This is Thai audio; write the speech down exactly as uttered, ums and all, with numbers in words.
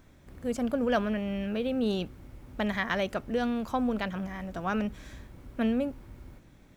คือฉันก็รู้แหละมันไม่ได้มีปัญหาอะไรกับเรื่องข้อมูลการทำงานแต่ว่ามันมันไม่